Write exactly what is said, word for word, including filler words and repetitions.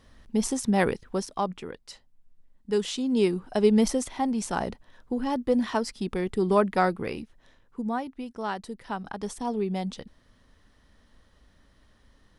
Missus Merritt was obdurate, though she knew of a Missus Handyside who had been housekeeper to Lord Gargrave, who might be glad to come at the Salary Mansion.